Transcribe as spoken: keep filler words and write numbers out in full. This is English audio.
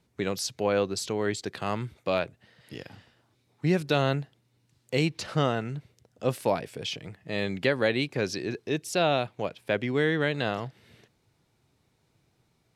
we don't spoil the stories to come, but yeah, we have done a ton of fly fishing. And get ready, because it, it's, uh, what, February right now.